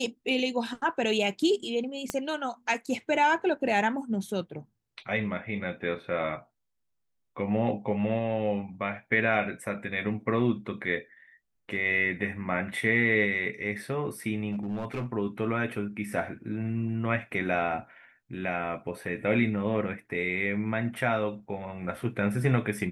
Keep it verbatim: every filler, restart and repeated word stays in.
y, y le digo, ah, pero ¿y aquí? Y viene y me dice, no, no, aquí esperaba que lo creáramos nosotros. Ah, imagínate, o sea, ¿cómo, cómo va a esperar, o sea, tener un producto que, que desmanche eso si ningún otro producto lo ha hecho? Quizás no es que la, la poceta o el inodoro esté manchado con una sustancia, sino que